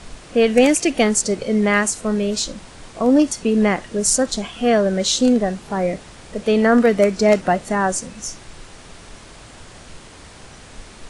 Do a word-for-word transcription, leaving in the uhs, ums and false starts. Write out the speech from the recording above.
They advanced against it in mass formation, only to be met with such a hail of machine-gun fire that they numbered their dead by thousands.